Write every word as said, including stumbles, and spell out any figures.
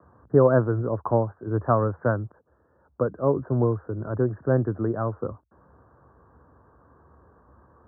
Gil Evans, of course, is a tower of strength, but Oates and Wilson are doing splendidly also.